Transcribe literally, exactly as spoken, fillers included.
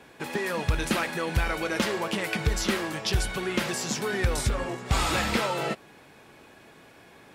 to feel, but it's like no matter what I do, I can't convince you to just believe this is real. So let go.